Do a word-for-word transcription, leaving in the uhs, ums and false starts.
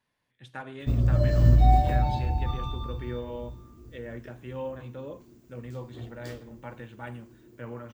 está bien y está menos. Ya si tienes tu propio eh, habitación y todo, lo único que sí es verdad que compartes baño, pero bueno,